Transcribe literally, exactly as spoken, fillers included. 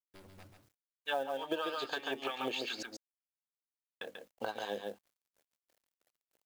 Yani birazcık hadi yıpranmıştır.